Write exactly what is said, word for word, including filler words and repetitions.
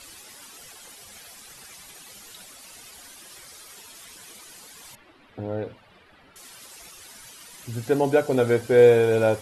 Ouais. C'est tellement bien qu'on avait fait la